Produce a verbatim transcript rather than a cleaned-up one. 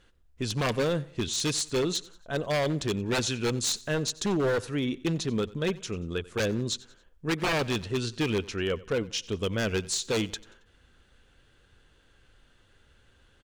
His mother, his sisters, an aunt in residence, and two or three intimate matronly friends regarded his dilatory approach to the married state